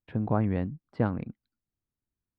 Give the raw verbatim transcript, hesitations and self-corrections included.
陈官员将领。